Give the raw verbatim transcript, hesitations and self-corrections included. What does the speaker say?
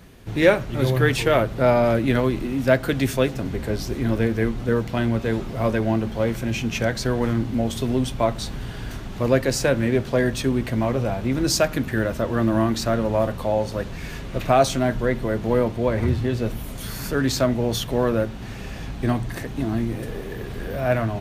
Yeah, it was a great shot. Uh, you know, that could deflate them because, you know, they, they they were playing what they how they wanted to play, finishing checks. They were winning most of the loose pucks. But like I said, maybe a play or two we come out of that. Even the second period, I thought we were on the wrong side of a lot of calls. Like the Pastrnak breakaway, boy, oh boy, he's, here's a thirty-some goal scorer that, you know, you know, I don't know.